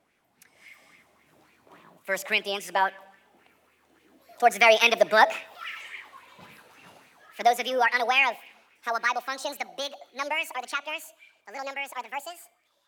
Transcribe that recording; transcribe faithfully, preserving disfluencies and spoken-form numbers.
First Corinthians is about towards the very end of the book. For those of you who are unaware of how a Bible functions, the big numbers are the chapters, the little numbers are the verses.